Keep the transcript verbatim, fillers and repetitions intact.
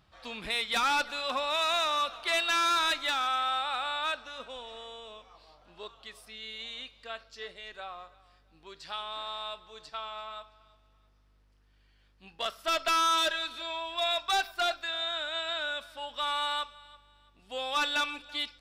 तुम्हें याद हो कि ना याद हो, वो किसी का चेहरा बुझा बुझा, बसदार ज़ू बसद फुगा, वो अलम की